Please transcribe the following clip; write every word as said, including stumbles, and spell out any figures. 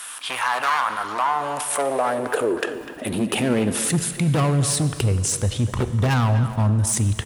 He had on a long fur-lined coat, and he carried a fifty dollar suitcase that he put down on the seat.